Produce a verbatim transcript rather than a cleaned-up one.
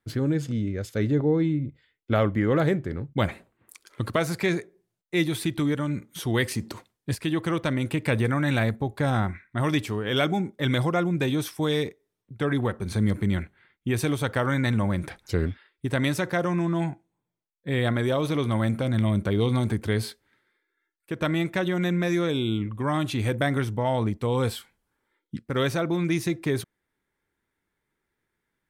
y hasta ahí llegó y la olvidó la gente, ¿no? Bueno, lo que pasa es que ellos sí tuvieron su éxito. Es que yo creo también que cayeron en la época, mejor dicho, el álbum, el mejor álbum de ellos fue Dirty Weapons, en mi opinión. Y ese lo sacaron en el noventa. Sí. Y también sacaron uno eh, a mediados de los noventa, en el noventa y dos, noventa y tres, que también cayó en el medio del grunge y Headbangers Ball y todo eso. Y, pero ese álbum dice que es